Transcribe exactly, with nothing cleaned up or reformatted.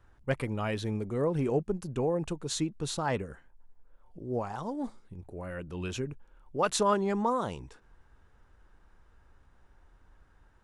Recognizing the girl, he opened the door and took a seat beside her. "Well," inquired the lizard, "what's on your mind?"